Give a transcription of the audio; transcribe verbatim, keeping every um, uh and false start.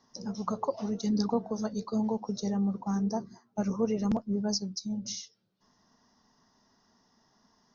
Avuga ko urugendo rwo kuva i Congo kugera mu Rwanda baruhuriramo ibibazo byinshi